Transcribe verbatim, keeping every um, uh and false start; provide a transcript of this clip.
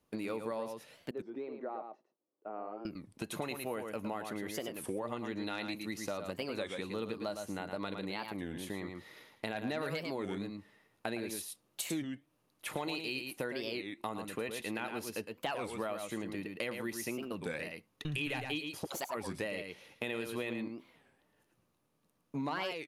in the overalls. The game dropped uh, the twenty-fourth of March, and we were sitting at four hundred ninety-three subs. I think it was actually a little bit less than that. That might have been the afternoon stream. And I've never hit more than, I think it was two twenty-eight thirty-eight on the Twitch, and that was that was where I was streaming, dude, every single day, eight eight plus hours a day. And it was when my